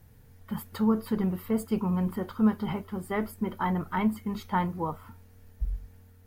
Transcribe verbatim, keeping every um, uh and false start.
Das Tor zu den Befestigungen zertrümmerte Hektor selbst mit einem einzigen Steinwurf.